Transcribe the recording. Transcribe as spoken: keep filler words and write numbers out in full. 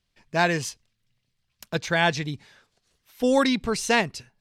That is a tragedy. forty percent